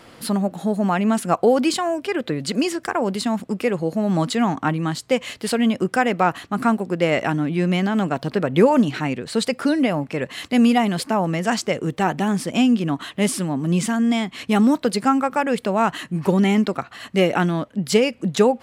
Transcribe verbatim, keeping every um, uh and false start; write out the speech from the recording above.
その方法もありますが、オーディションを受けるという自らオーディションを受ける方法ももちろんありまして、でそれに受かれば、まあ、韓国であの有名なのが例えば寮に入る、そして訓練を受ける、で未来のスターを目指して歌、ダンス、演技のレッスンをにさんねん、いやもっと時間かかる人はごねんとかで、あの J 上